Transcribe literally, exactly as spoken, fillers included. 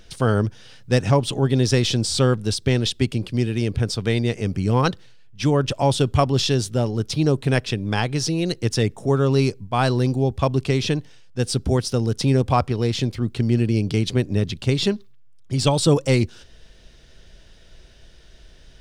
firm that helps organizations serve the Spanish-speaking community in Pennsylvania and beyond. George also publishes the Latino Connection magazine. It's a quarterly bilingual publication that supports the Latino population through community engagement and education. He's also a